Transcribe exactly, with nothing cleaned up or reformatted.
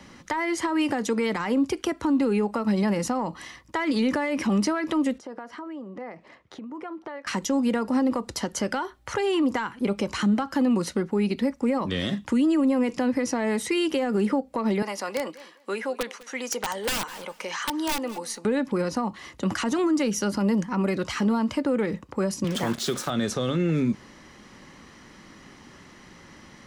딸 사위 가족의 라임 특혜펀드 의혹과 관련해서 딸 일가의 경제활동 주체가 사위인데 김부겸 딸 가족이라고 하는 것 자체가 프레임이다 이렇게 반박하는 모습을 보이기도 했고요. 네. 부인이 운영했던 회사의 수의계약 의혹과 관련해서는 의혹을 부풀리지 말라 이렇게 항의하는 모습을 보여서 좀 가족 문제에 있어서는 아무래도 단호한 태도를 보였습니다. 정치적 사안에서는